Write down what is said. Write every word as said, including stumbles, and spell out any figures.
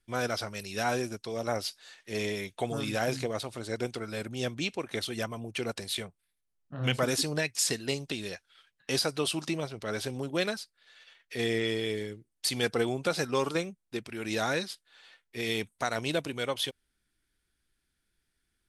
de las amenidades, de todas las eh, Ah, comodidades que sí. vas a ofrecer dentro del Airbnb, porque eso llama mucho la atención. Ah, Me sí, parece una excelente idea. Esas dos últimas me parecen muy buenas. Eh, si me preguntas el orden de prioridades, eh, para mí la primera opción